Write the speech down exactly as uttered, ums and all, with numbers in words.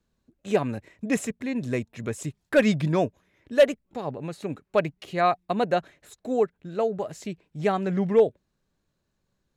ꯌꯥꯝꯅ ꯗꯤꯁꯤꯄ꯭ꯂꯤꯟ ꯂꯩꯇ꯭ꯔꯤꯕꯁꯤ ꯀꯔꯤꯒꯤꯅꯣ? ꯂꯥꯏꯔꯤꯛ ꯄꯥꯕ ꯑꯃꯁꯨꯡ ꯄꯔꯤꯈ꯭ꯌꯥ ꯑꯃꯗ ꯁ꯭ꯀꯣꯔ ꯂꯧꯕ ꯑꯁꯤ ꯌꯥꯝꯅ ꯂꯨꯕ꯭ꯔꯣ?